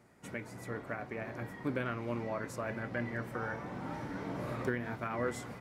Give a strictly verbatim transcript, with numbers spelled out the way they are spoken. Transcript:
which makes it sort of crappy. I, I've only been on one water slide, and I've been here for three and a half hours.